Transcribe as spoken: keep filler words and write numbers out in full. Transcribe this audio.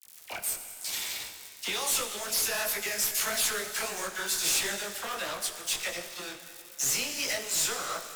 He also warned staff against pressuring coworkers to share their pronouns, which can include Z and Zer,